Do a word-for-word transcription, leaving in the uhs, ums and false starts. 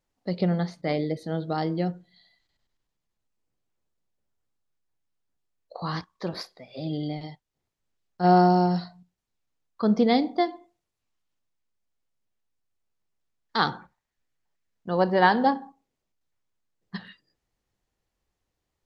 perché non ha stelle, se non sbaglio. Quattro stelle. Uh, continente? Ah, Nuova Zelanda?